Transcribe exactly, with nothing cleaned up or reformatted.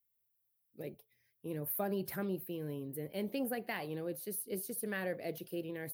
like, you know, funny tummy feelings and, and things like that. You know, it's just, it's just a matter of educating ourselves